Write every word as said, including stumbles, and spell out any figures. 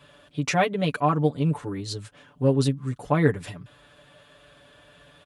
He tried to make audible inquiries of what was required of him.